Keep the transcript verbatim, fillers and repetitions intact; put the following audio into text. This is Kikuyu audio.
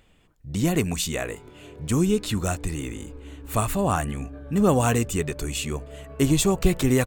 Ndiarĩ mũciare, Joy akiuga atĩrĩrĩ, baba wanyu nĩwe warĩtie ndeto icio, ĩgĩcoka ĩkĩrĩa